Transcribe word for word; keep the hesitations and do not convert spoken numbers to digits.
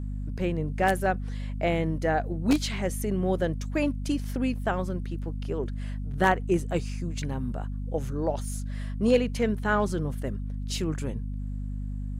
campaign in Gaza, and uh, which has seen more than twenty-three thousand people killed. That is a huge number of loss. Nearly ten thousand of them children.